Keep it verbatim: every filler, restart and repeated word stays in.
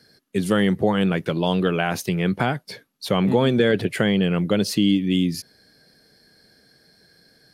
is very important, like the longer lasting impact. So I'm mm-hmm. going there to train, and I'm going to see these